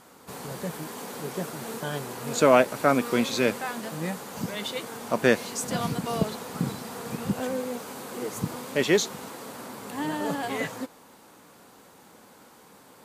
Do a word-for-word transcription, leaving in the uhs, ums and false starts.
You're definitely, you're definitely finding her. It's alright, I found the queen, she's here. Found her. Yeah. Where is she? Up here. She's still on the board. Oh, yes. Here she is. Ah. Yeah.